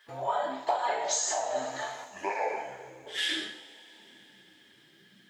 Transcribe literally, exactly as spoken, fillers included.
One five seven. Nine.